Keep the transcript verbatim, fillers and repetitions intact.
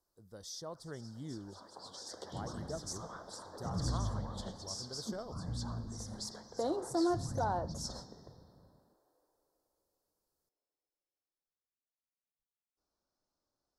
the sheltering you Y E W dot com. Welcome to the show. Thanks so much, Scott.